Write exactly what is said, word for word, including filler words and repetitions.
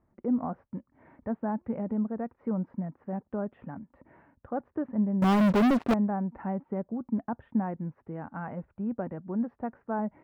im Osten. Das sagte er dem Redaktionsnetzwerk Deutschland. Trotz des in den neuen Bundesländern teils sehr guten Abschneidens der AfD bei der Bundestagswahl